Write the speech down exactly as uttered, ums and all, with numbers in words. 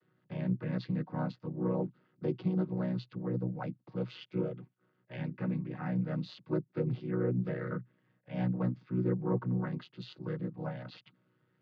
and dancing across the world, they came at last to where the white cliffs stood, and coming behind them split them here and there, and went through their broken ranks to slit at last.